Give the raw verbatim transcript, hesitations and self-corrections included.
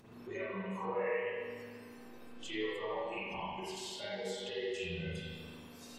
两位，解放地方的三个 stage unit